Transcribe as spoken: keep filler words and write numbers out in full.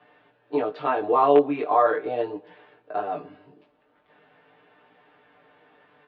you know, time while we are in um,